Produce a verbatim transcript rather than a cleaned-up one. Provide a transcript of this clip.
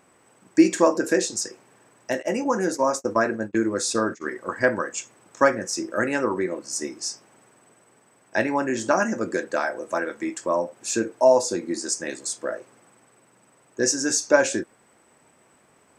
B twelve deficiency. And anyone who's lost the vitamin due to a surgery or hemorrhage, pregnancy, or any other renal disease. Anyone who does not have a good diet with vitamin B twelve should also use this nasal spray. This is especially